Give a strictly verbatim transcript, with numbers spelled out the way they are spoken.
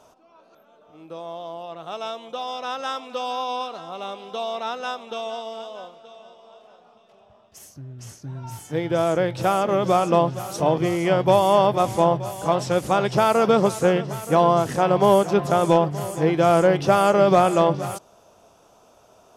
دار علم دار علم دار علم دار علم دار ای در کربلا ساقی با وفا کاشف الکرب حسین یا اخل مجتبی ای در کربلا